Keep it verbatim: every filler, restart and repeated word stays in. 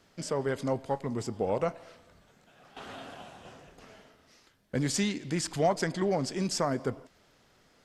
so we have no problem with the border. And you see these quarks and gluons inside the